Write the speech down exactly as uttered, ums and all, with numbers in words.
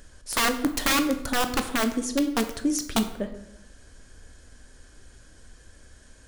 So I would turn and thought to find his way back to his people.